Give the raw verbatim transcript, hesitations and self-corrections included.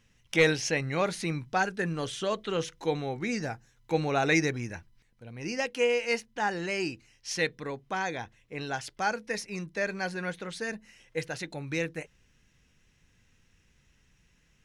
que el Señor se imparte en nosotros como vida, como la ley de vida. Pero a medida que esta ley se propaga en las partes internas de nuestro ser, esta se convierte